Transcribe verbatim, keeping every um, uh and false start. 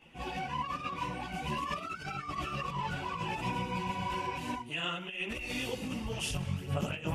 Il y a un menhir au bout de mon champ.